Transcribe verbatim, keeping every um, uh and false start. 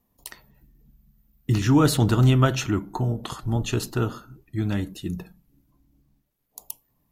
Il joua son dernier match le contre Manchester United.